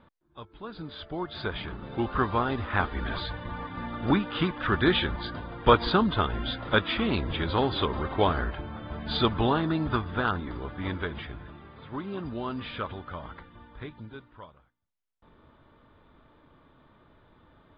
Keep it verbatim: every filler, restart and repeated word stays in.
A pleasant sports session will provide happiness. We keep traditions, but sometimes a change is also required. Subliming the value of the invention. three in one Shuttlecock, patented product.